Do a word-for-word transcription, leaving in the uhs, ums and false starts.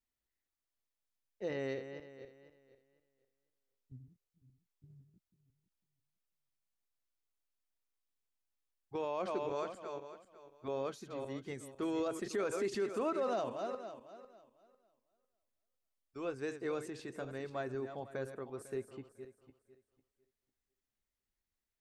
É, gosto, gosto, gosto de Vikings. Tu assistiu, assistiu tudo ou não? Duas vezes eu assisti também, mas eu confesso pra você que